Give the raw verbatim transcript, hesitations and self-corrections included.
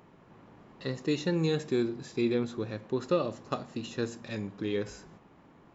and stations near stadiums will have posters of club fixtures and players